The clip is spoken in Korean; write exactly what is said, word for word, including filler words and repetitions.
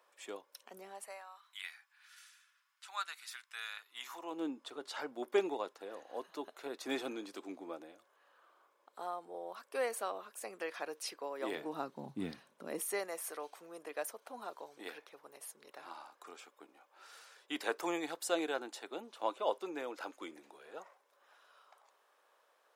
쉬어. 안녕하세요. 예. 청와대 계실 때 이후로는 제가 잘 못 뵌 것 같아요. 어떻게 지내셨는지도 궁금하네요. 아, 뭐 학교에서 학생들 가르치고 연구하고 예. 예. 또 에스엔에스로 국민들과 소통하고 뭐 예. 그렇게 보냈습니다. 아, 그러셨군요. 이 대통령의 협상이라는 책은 정확히 어떤 내용을 담고 있는 거예요?